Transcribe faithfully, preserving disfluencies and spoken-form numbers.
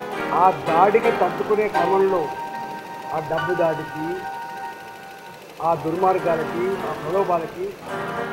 ఆ దాడికి తప్పుకునే క్రమంలో ఆ డబ్బు దాడికి, ఆ దుర్మార్గాలకి, ఆ ప్రలోభాలకి